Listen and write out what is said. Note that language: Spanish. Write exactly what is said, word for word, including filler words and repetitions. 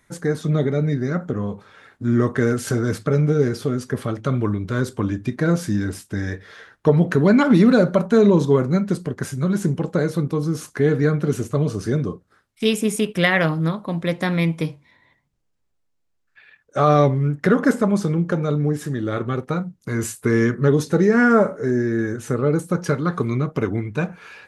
Es que es una gran idea, pero lo que se desprende de eso es que faltan voluntades políticas y este, como que buena vibra de parte de los gobernantes, porque si no les importa eso, entonces, ¿qué diantres estamos haciendo? Sí, sí, sí, claro, ¿no? Completamente. Am, creo que estamos en un canal muy similar, Marta. Este, me gustaría eh, cerrar esta charla con una pregunta.